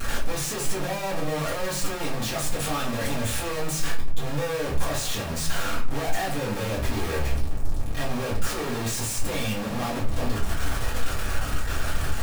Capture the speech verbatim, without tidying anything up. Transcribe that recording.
persisted all the more earnestly in justifying their interference to moral questions wherever they appeared, and were clearly sustained by the public.